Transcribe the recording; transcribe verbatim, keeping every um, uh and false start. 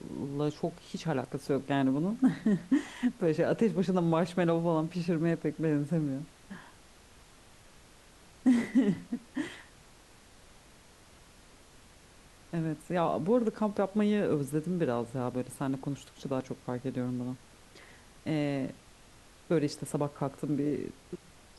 çok hiç alakası yok yani bunun. Böyle şey ateş başında marshmallow falan pişirmeye pek benzemiyor. Evet ya, bu arada kamp yapmayı özledim biraz ya, böyle seninle konuştukça daha çok fark ediyorum bunu. Ee, Böyle işte sabah kalktım, bir